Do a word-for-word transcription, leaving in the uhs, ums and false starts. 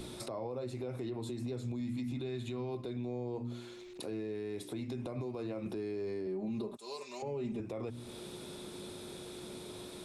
hasta ahora, y sí que llevo seis días muy difíciles. Yo tengo... Eh, estoy intentando mediante un doctor, ¿no? Intentar... De